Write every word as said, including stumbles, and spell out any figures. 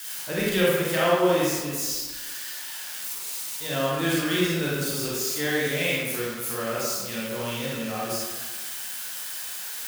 I think, you know, for the Cowboys, it's, you know, there's a reason that this was a scary game for for us, you know, going in. I mean, obviously,